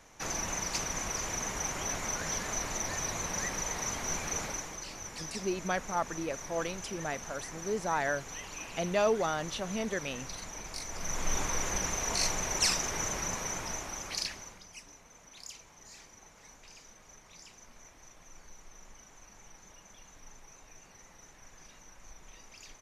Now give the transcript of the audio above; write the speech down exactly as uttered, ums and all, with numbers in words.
To leave my property according to my personal desire, and no one shall hinder me.